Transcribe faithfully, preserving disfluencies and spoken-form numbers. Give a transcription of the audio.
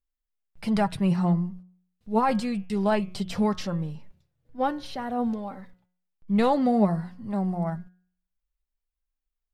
Conduct me home. Why do you delight to torture me? One shadow more. No more, no more.